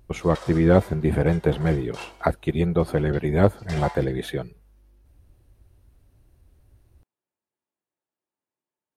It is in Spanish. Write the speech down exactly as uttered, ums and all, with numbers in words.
su actividad en diferentes medios, adquiriendo celebridad en la televisión.